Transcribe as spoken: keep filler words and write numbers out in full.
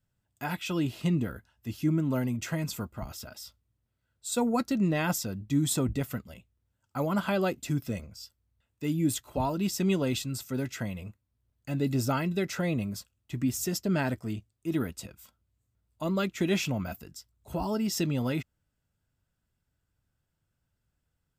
actually hinder the human learning transfer process. So what did NASA do so differently? I want to highlight two things. They used quality simulations for their training, and they designed their trainings to be systematically iterative. Unlike traditional methods, quality simulation